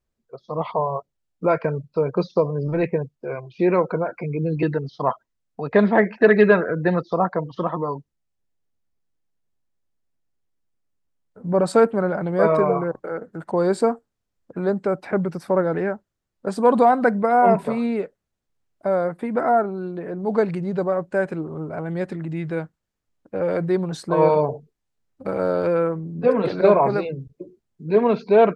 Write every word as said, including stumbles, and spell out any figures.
الصراحة لا، كانت قصة بالنسبة لي كانت مثيرة، وكان لا، كان جميل جدا الصراحة. وكان في حاجات كتيرة جدا قدمت صراحة، كان بصراحة حلو أوي. باراسايت من الانميات ال- الكويسه اللي انت تحب تتفرج عليها. بس برضو عندك بقى فممتع. في آه، في بقى ال- الموجه الجديده بقى بتاعت ال- الانميات الجديده. ديمون سلاير. اه، ديمون سلاير بتتكلم عظيم. ديمون سلاير